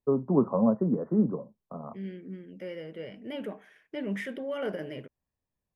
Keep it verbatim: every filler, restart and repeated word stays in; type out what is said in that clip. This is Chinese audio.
都肚疼了，这也是一种啊。嗯嗯，对对对，那种那种吃多了的那种。